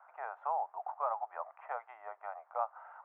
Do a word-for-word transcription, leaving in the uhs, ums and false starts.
가게에서 놓고 가라고 명쾌하게 이야기하니까